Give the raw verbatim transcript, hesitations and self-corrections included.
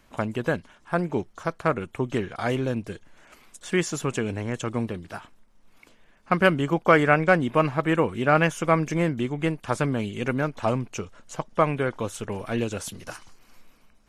관계된 한국, 카타르, 독일, 아일랜드, 스위스 소재 은행에 적용됩니다. 한편 미국과 이란 간 이번 합의로 이란에 수감 중인 미국인 다섯 명이 이르면 다음 주 석방될 것으로 알려졌습니다.